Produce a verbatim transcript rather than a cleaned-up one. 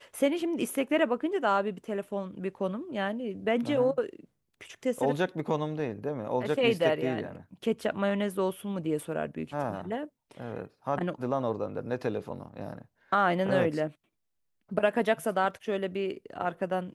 Senin şimdi isteklere bakınca da abi bir telefon bir konum. Yani bence o Aha. küçük testleri Olacak bir konum değil, değil mi? Olacak bir şey der istek değil yani. yani. Ketçap mayonez olsun mu diye sorar büyük Ha. ihtimalle. Evet. Hani Hadi lan oradan der. Ne telefonu yani. aynen Evet. öyle. Bırakacaksa da artık şöyle bir arkadan